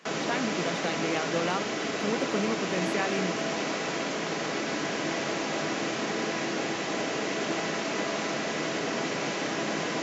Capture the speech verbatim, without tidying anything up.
שתיים נקודה שתיים מיליארד דולר, כמות הקונים הפוטנציאליים